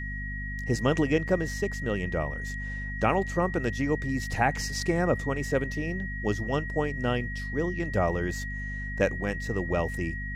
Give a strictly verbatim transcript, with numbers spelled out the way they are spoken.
His monthly income is six million dollars. Donald Trump and the G O P's tax scam of twenty seventeen was one point nine trillion dollars that went to the wealthy